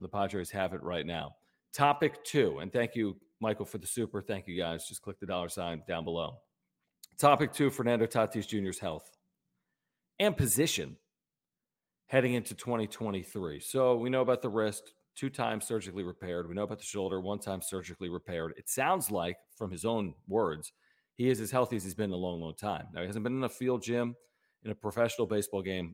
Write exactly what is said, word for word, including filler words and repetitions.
The Padres have it right now. Topic two, and thank you, Michael, for the super. Thank you, guys. Just click the dollar sign down below. Topic two, Fernando Tatis Junior's health and position heading into twenty twenty-three. So we know about the wrist, two times surgically repaired. We know about the shoulder, one time surgically repaired. It sounds like, from his own words, he is as healthy as he's been in a long, long time. Now, he hasn't been in a field gym in a professional baseball game